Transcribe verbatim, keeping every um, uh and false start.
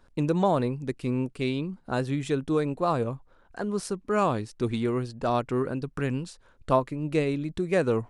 In the morning the king came as usual to inquire, and was surprised to hear his daughter and the prince talking gaily together.